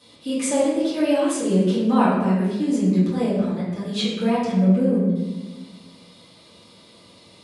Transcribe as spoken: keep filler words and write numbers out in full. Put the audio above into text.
He excited the curiosity of King Mark by refusing to play upon it till he should grant him a boon.